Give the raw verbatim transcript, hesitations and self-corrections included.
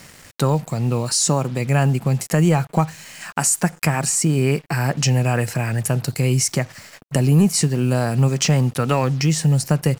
quando assorbe grandi quantità di acqua, a staccarsi e a generare frane, tanto che a Ischia dall'inizio del Novecento ad oggi sono state